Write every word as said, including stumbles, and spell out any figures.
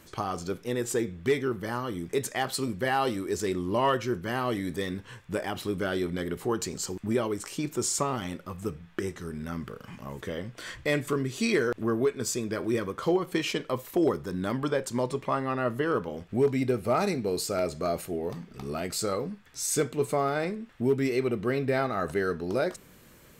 positive, and it's a bigger value. Its absolute value is a larger value than the absolute value of negative fourteen. So we always keep the sign of the bigger number, okay? And from here, we're witnessing that we have a coefficient of four. The number that's multiplying on our variable will be dividing both sides by four, like so. Simplifying, we'll be able to bring down our variable x.